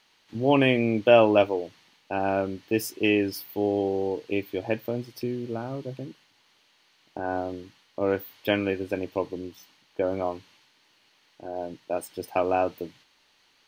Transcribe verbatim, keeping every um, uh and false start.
warning bell level. Um, this is for if your headphones are too loud, I think, um, or if generally there's any problems going on. Um, that's just how loud the